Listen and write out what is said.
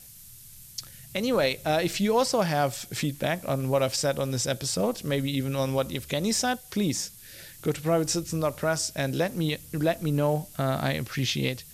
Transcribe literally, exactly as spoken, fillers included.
Anyway, uh, if you also have feedback on what I've said on this episode, maybe even on what Evgeny said, please go to private citizen dot press and let me let me know. Uh, I appreciate